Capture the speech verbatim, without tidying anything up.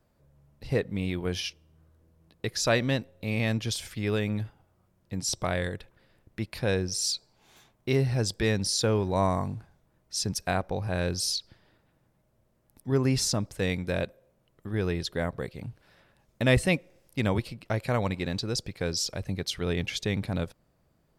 hit me was excitement and just feeling inspired, because it has been so long since Apple has released something that really is groundbreaking. And I think, you know, we could, I kind of want to get into this because I think it's really interesting, kind of